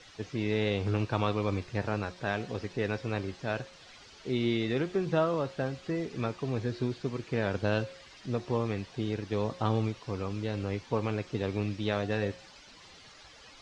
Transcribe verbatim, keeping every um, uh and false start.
decide nunca más vuelvo a mi tierra natal o se quiere nacionalizar. Y yo lo he pensado bastante, más como ese susto, porque la verdad no puedo mentir, yo amo mi Colombia, no hay forma en la que yo algún día vaya a